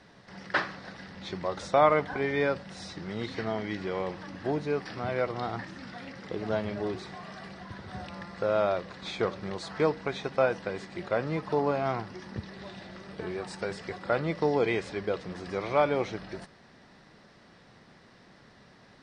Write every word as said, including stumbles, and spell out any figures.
Чебоксары, привет. Семенихином видео будет, наверное, когда-нибудь. Так, черт, не успел прочитать. Тайские каникулы. Привет с тайских каникул. Рейс ребятам задержали уже.